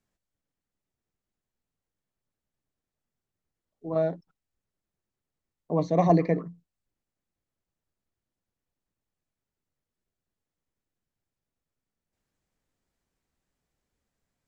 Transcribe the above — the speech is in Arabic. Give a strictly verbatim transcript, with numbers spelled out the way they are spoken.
هو هو الصراحه اللي كان